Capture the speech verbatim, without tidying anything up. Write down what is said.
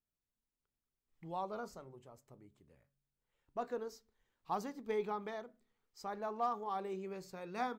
Dualara sarılacağız tabii ki de. Bakınız Hazreti Peygamber sallallahu aleyhi ve sellem